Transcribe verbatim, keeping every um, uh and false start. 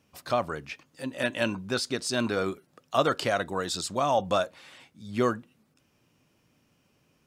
coverage. And, and, and this gets into other categories as well, but you're